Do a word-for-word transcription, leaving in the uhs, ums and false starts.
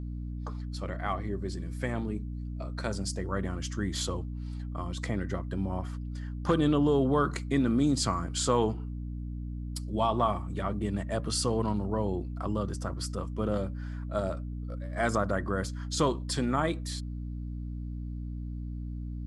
So they're out here visiting family. Uh, cousins stay right down the street. So I uh, just came to drop them off, putting in a little work in the meantime. So voila, y'all getting an episode on the road. I love this type of stuff. But uh, uh, as I digress, so tonight,